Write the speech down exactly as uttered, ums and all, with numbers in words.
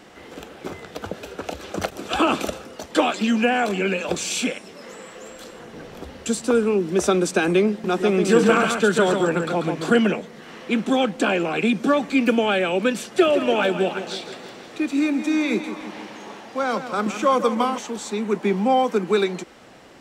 Ha! Got you now, you little shit! Just a little misunderstanding, nothing... nothing Your master's ordering a common criminal. In broad daylight, he broke into my home and stole my watch. Did he indeed? Well, I'm sure the Marshalsea would be more than willing to...